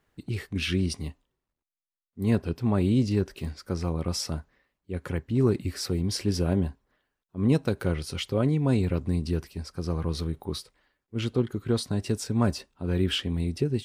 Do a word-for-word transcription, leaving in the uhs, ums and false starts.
их к жизни. «Нет, это мои детки», — сказала роса. «Я кропила их своими слезами». «А мне так кажется, что они мои родные детки», — сказал розовый куст. «Вы же только крестный отец и мать, одарившие моих деточек